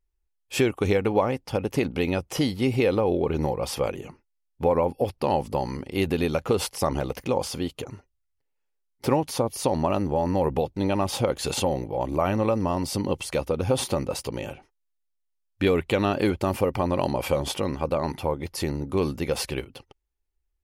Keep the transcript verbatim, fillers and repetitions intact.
Kyrkoherde White hade tillbringat tio hela år i norra Sverige, varav åtta av dem i det lilla kustsamhället Glasviken. Trots att sommaren var norrbottningarnas högsäsong var Lionel en man som uppskattade hösten desto mer. Björkarna utanför panoramafönstren hade antagit sin guldiga skrud.